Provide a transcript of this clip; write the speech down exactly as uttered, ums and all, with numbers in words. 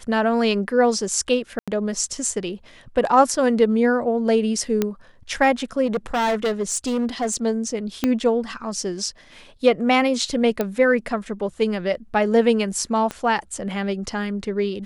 not only in girls' escape from domesticity, but also in demure old ladies who, tragically deprived of esteemed husbands in huge old houses, yet manage to make a very comfortable thing of it by living in small flats and having time to read.